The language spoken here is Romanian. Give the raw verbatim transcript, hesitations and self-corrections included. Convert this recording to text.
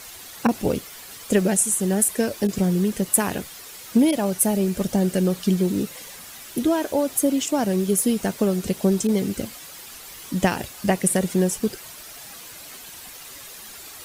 Apoi, trebuia să se nască într-o anumită țară. Nu era o țară importantă în ochii lumii, doar o țărișoară înghesuită acolo între continente. Dar, dacă s-ar fi născut